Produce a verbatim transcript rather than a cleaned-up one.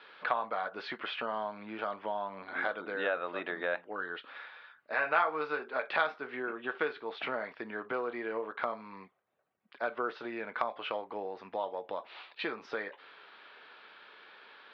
combat, the super strong Yuuzhan Vong, head of their yeah, the leader guy. warriors. And that was a, a test of your, your physical strength and your ability to overcome adversity and accomplish all goals and blah, blah, blah. She doesn't say it.